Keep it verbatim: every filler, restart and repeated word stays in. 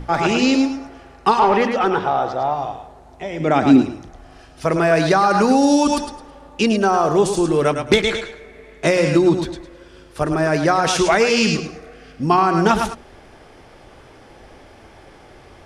इब्राहीम अरिद अन हाज़ा, ए इब्राहीम फरमाया या लूत इन्ना रुसुल रब्बिक, ए लूत फरमाया या शुआइब मा नफ